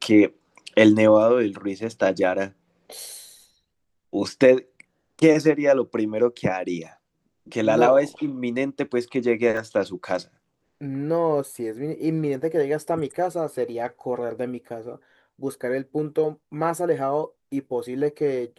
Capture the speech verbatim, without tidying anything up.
que el Nevado del Ruiz estallara, ¿usted qué sería lo primero que haría? Que la no. lava es inminente, pues que llegue hasta su casa. No, si es inminente que llegue hasta mi casa, sería correr de mi casa, buscar el punto más alejado y posible que